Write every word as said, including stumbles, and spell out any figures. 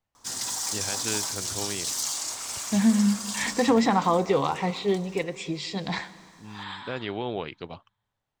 你还是很聪明。但是我想了好久啊，还是你给的提示呢。嗯，那你问我一个吧。